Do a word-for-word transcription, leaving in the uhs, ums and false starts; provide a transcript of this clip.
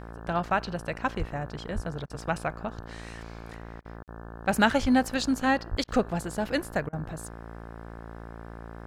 darauf warte, dass der Kaffee fertig ist, also dass das Wasser kocht. Was mache ich in der Zwischenzeit? Ich gucke, was ist auf Instagram passiert.